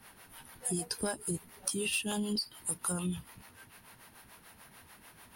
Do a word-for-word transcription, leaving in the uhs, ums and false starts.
yitwa Editions Bakame